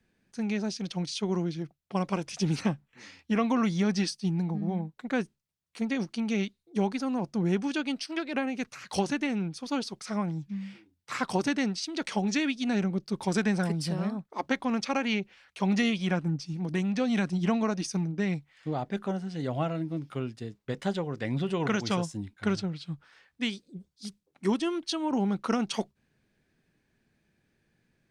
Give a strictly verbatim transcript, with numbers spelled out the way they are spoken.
같은 게 사실은 정치적으로 이제 보나파르티즘이나 이런 걸로 이어질 수도 있는 거고. 음. 그러니까 굉장히 웃긴 게 여기서는 어떤 외부적인 충격이라는 게 다 거세된 소설 속 상황이 음. 다 거세된, 심지어 경제 위기나 이런 것도 거세된 상황이잖아요. 그쵸. 앞에 거는 차라리 경제 위기라든지 뭐 냉전이라든지 이런 거라도 있었는데, 그 앞에 거는 사실 영화라는 건 그걸 이제 메타적으로 냉소적으로 그렇죠. 보고 있었으니까. 그렇죠, 그렇죠. 근데 이, 이, 요즘쯤으로 오면 그런 적